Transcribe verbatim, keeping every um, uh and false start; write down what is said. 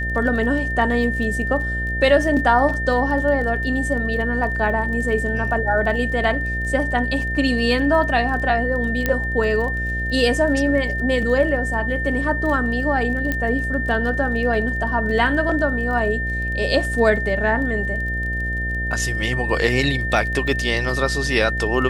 por lo menos están ahí en físico, pero sentados todos alrededor y ni se miran a la cara, ni se dicen una palabra, literal, se están escribiendo otra vez a través de un videojuego. Y eso a mí me, me duele, o sea, le tenés a tu amigo ahí, no le estás disfrutando a tu amigo ahí, no estás hablando con tu amigo ahí. Eh, es fuerte, realmente. Así mismo, es el impacto que tiene en nuestra sociedad, todo lo